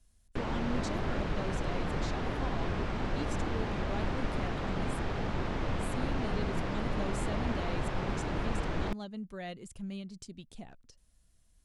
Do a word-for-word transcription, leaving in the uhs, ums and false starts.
On whichever of those days it shall fall, each will be rightly kept on the Sabbath, seeing that it is one of those seven days on which the feast of unleavened bread is commanded to be kept.